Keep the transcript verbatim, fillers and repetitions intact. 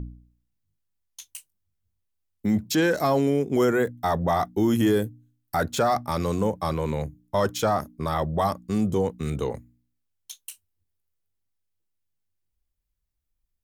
Ncheanwụ nwere agba uhie, acha anụnụ anụnụ, ọcha na agba ndụ ndụ.